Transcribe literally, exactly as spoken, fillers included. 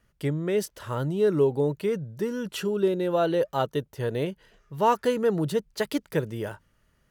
किम में स्थानीय लोगों के दिल छू लेने वाले आतिथ्य ने वाकई में मुझे चकित कर दिया।